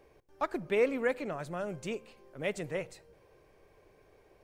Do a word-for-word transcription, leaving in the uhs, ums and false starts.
I could barely recognise my own dick. Imagine that.